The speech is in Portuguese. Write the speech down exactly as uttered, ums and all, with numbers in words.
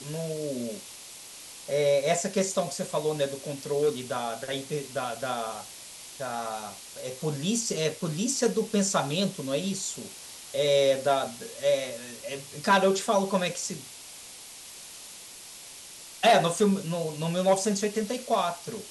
no é, essa questão que você falou, né, do controle da da, da, da, da é, polícia é polícia do pensamento, não é isso? É, da, é, é, cara, eu te falo como é que se é no filme no, no mil novecentos e oitenta e quatro.